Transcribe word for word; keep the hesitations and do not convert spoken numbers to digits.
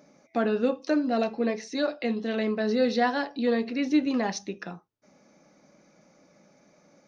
però dubten de la connexió entre la invasió Jaga i una crisi dinàstica.